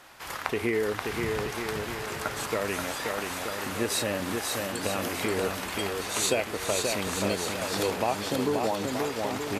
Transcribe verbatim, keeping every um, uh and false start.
to here, to here, to here, starting, starting, starting this end, this end, down to here, here, sacrificing the middle. So box number one, number one.